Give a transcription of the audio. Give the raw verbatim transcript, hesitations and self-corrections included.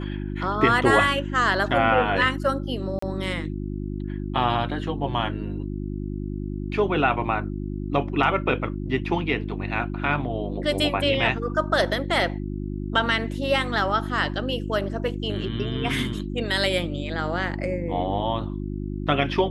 อ๋อเตรียมตัได้วค่ะแล้วคุใช่ณบูมว่างช่วงกี่โมงอะอ่าถ้าช่วงประมาณช่วงเวลาประมาณเราร้านมันเปิดแบบเย็นช่วงเย็นถูกไหมครับห้าโมงหกคือจโมงประมาณนี้ไหมริงๆอะเขาก็เปิดตั้งแต่ประมาณเที่ยงแล้วอะค่ะก็มีคนเข้าไปกินอือีปิ้งย่าง ม กินอะไรอย่างนี้แล้วอะเอออ๋อดังนั้นช่วง